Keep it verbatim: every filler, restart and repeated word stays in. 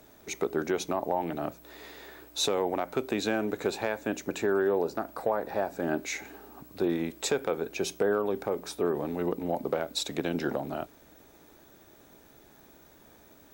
but they're just not long enough. So when I put these in, because half inch material is not quite half inch, the tip of it just barely pokes through, and we wouldn't want the bats to get injured on that.